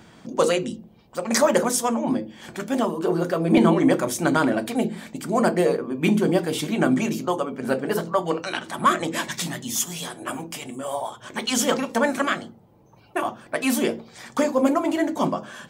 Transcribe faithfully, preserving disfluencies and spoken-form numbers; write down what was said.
kubwa zaidi. Kwa sababu ni kawaida kama sisi wanaume tunapenda mimi na umri miaka hamsini na nane, lakini nikimwona binti wa miaka ishirini na mbili kidogo amependeza pendeza kidogo natamani, lakini najizuia na mke nimeoa. Najizuia kile tamani tamani. Sawa, najizuia. Kwa hiyo kwa maneno mengine ni kwamba